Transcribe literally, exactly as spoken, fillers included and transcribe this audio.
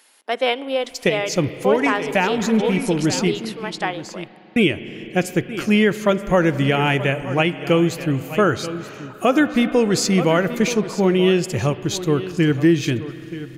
By then, we had cleared some forty thousand people received from our starting point. That's the clear front part of the eye that light goes through first. Other people receive artificial corneas to help restore clear vision.